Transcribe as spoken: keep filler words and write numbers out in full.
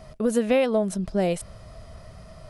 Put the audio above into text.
It was a very lonesome place.